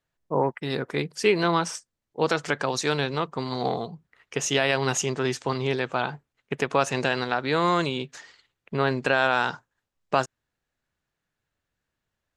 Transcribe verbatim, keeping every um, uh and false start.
Ok, ok. Sí, no más otras precauciones, ¿no? Como que si haya un asiento disponible para que te puedas sentar en el avión y no entrar a